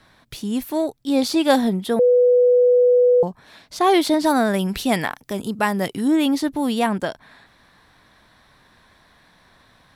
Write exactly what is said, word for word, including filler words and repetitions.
皮肤也是一个很重要。鲨鱼身上的鳞片啊，跟一般的鱼鳞是不一样的。